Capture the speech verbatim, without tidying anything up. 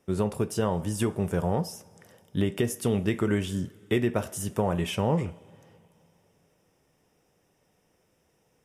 nos entretiens en visioconférence, les questions d'écologie et des participants à l'échange,